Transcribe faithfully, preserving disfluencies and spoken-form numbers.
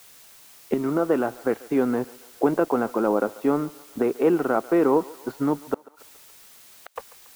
En una de las versiones cuenta con la colaboración de el rapero Snoop Dogg.